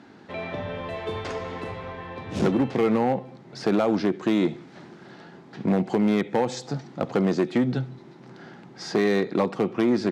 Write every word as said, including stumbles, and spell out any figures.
Le groupe Renault, c'est là où j'ai pris mon premier poste après mes études. C'est l'entreprise